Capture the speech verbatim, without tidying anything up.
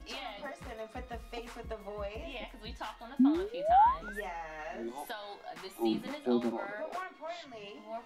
yeah. person and put the face with the voice. Yeah, because we talked on the phone a few times. Yes. So this season is over. But more importantly, more